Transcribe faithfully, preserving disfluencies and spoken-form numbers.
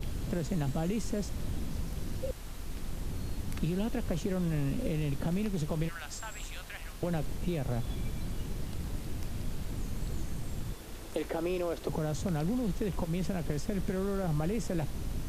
otras en las balizas. Y las otras cayeron en, en el camino que se comieron las aves y otras en buena tierra. El camino es tu corazón. Algunos de ustedes comienzan a crecer, pero luego las malezas, las